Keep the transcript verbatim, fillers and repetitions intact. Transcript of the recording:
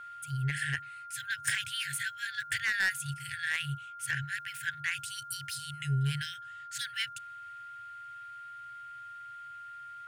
นี้นะคะสำหรับใครที่อยากทราบว่าลัคนาราศีคืออะไรสามารถไปฟังได้ที่ อี พี หนึ่งเลยเนาะส่วนเว็บ